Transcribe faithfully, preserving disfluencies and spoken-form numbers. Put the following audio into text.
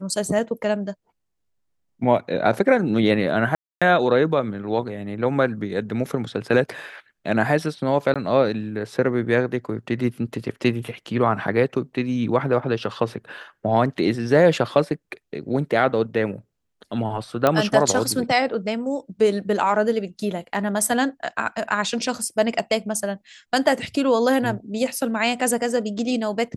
المسلسلات والكلام ده. ما على فكرة إنه يعني أنا حاجة قريبة من الواقع، يعني اللي هما اللي بيقدموه في المسلسلات. أنا حاسس إن هو فعلا اه السيرابي بياخدك ويبتدي انت تبتدي تحكي له عن حاجات، ويبتدي واحدة واحدة يشخصك. ما هو انت ازاي يشخصك وانت قاعدة قدامه؟ ما هو اصل ده مش انت مرض تشخص وانت عضوي. قاعد قدامه بال... بالاعراض اللي بتجيلك. انا مثلا ع... عشان شخص بانيك اتاك مثلا، فانت هتحكي له والله انا مم. بيحصل معايا كذا كذا، بيجي لي نوبات